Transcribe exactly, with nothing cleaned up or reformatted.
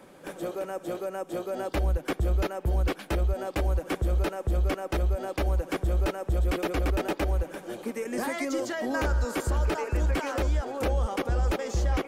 Joga na, joga na, joga na bunda, joga na bunda, joga na bunda, joga na, joga na, joga na bunda, joga na, joga, joga na bunda. Que delícia, que loucura. D J Nado, solta a putaria, porra, pra elas mexer a